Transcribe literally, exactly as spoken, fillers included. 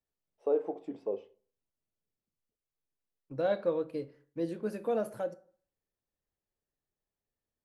Ça, il faut que tu le saches. D'accord, ok. Mais du coup, c'est quoi la stratégie?